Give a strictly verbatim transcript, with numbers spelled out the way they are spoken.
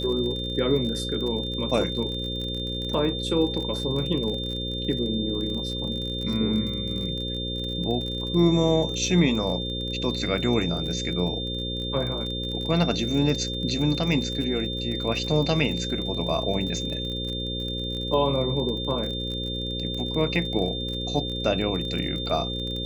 いろいろやるんですけど、まあ、ちょっと体調とかその日の気分によりますかね。うーん、僕も趣味の一つが料理なんですけど、はいはい、僕はなんか自分でつ自分のために作るよりっていうかは人のために作ることが多いんですね。ああ、なるほど。はい。で僕は結構凝った料理というか、